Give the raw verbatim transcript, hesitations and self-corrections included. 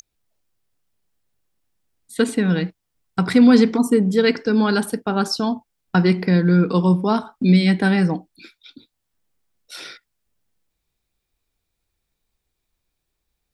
Ça, c'est vrai. Après, moi, j'ai pensé directement à la séparation avec euh, le au revoir, mais tu as raison.